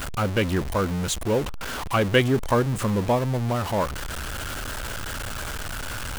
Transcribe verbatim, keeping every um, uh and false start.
I beg your pardon, Miss Gwilt. I beg your pardon from the bottom of my heart.